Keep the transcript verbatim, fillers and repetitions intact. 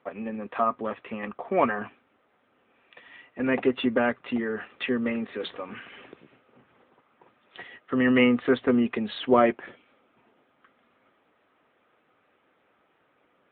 button in the top left hand corner, and that gets you back to your to your main system. From your main system you can swipe